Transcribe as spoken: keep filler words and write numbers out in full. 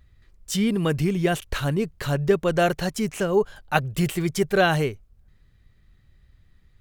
चीनमधील या स्थानिक खाद्यपदार्थाची चव अगदीच विचित्र आहे.